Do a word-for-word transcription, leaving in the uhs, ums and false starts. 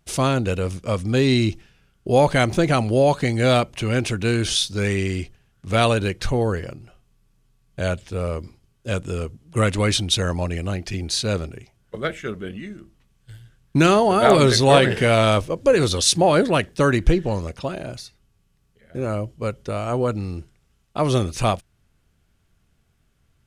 find it, of, of me walking. I think I'm walking up to introduce the valedictorian at uh, at the graduation ceremony in nineteen seventy. Well, that should have been you. No, I was like, uh, but it was a small, it was like thirty people in the class, yeah. you know, but uh, I wasn't, I was in the top.